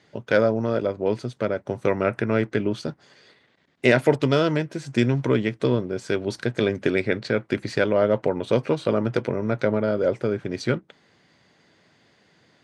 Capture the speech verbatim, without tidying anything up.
o cada una de las bolsas para confirmar que no hay pelusa. Eh, afortunadamente se tiene un proyecto donde se busca que la inteligencia artificial lo haga por nosotros, solamente poner una cámara de alta definición